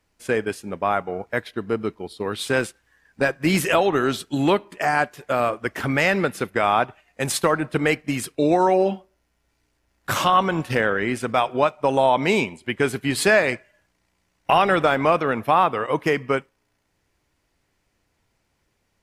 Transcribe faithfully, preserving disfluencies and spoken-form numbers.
say this in the Bible, extra biblical source, says that these elders looked at uh, the commandments of God and started to make these oral commentaries about what the law means. Because if you say, honor thy mother and father, okay, but